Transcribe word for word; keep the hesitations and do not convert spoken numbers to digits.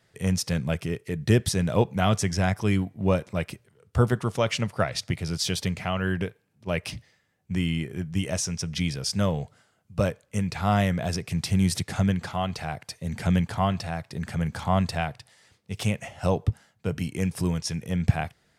instant. Like it, it dips and, oh, now it's exactly what, like perfect reflection of Christ, because it's just encountered like the, the essence of Jesus. No, but in time, as it continues to come in contact and come in contact and come in contact, it can't help but be influenced and impact.